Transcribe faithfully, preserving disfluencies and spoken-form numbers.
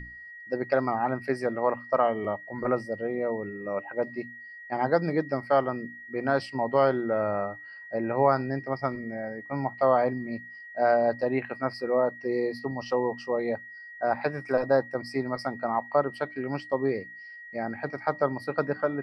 ده بيتكلم عن عالم فيزياء اللي هو اللي اخترع القنبلة الذرية وال- والحاجات دي. يعني عجبني جدا فعلا، بيناقش موضوع ال- اللي هو ان انت مثلا يكون محتوى علمي، آه تاريخي في نفس الوقت، اسلوب مشوق شوية. آه حتة الأداء التمثيلي مثلا كان عبقري بشكل مش طبيعي. يعني حتة حتى الموسيقى دي خلت